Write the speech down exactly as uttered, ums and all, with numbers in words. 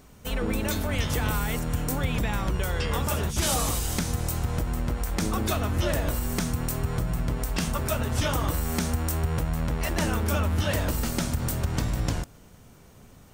Arena franchise rebounders. I'm gonna jump. I'm gonna flip. I'm gonna jump. And then I'm gonna flip.